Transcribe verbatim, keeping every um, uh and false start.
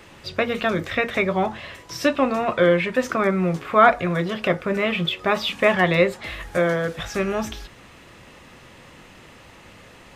Je suis pas quelqu'un de très très grand, cependant euh, je pèse quand même mon poids et on va dire qu'à poney je ne suis pas super à l'aise. Euh, personnellement ce qui